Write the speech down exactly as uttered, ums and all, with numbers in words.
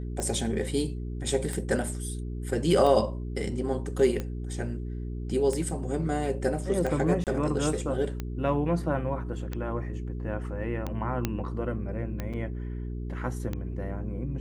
بس عشان بيبقى فيه مشاكل في التنفس. فدي اه دي منطقية، عشان دي وظيفة مهمة. التنفس ايوه، ده طب حاجة انت ماشي ما برضه تقدرش يا تعيش من اسطى. غيرها. لو مثلا واحدة شكلها وحش بتاع، فهي ومعاها المقدرة المالية ان هي تحسن من ده، يعني ايه